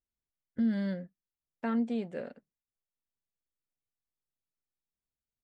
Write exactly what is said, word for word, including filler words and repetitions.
嗯嗯，当地的，